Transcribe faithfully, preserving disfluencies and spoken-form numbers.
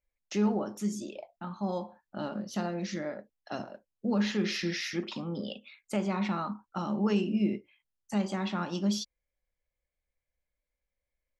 只有我自己，然后呃，相当于是呃卧室是十平米，再加上呃卫浴，再加上一个